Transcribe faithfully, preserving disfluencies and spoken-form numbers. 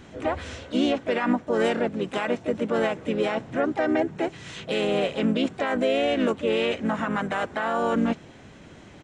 y esperamos poder replicar este tipo de actividades prontamente eh, en vista de lo que nos ha mandatado nuestro